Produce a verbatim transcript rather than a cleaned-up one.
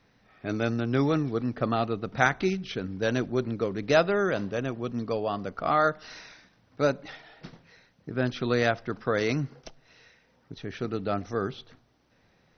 And then the new one wouldn't come out of the package, and then it wouldn't go together, and then it wouldn't go on the car. But eventually, after praying, which I should have done first,